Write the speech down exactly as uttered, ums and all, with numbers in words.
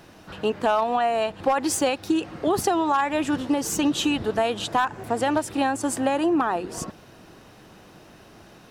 Então, é, pode ser que o celular ajude nesse sentido, né, de estar fazendo as crianças lerem mais.